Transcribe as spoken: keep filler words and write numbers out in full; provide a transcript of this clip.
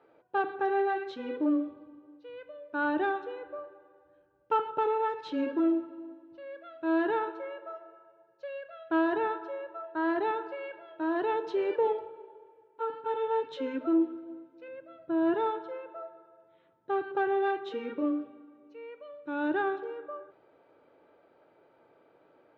Paparachibum, para, paparachibum, para, para, para, parachibum, paparachibum, para, paparachibum, para.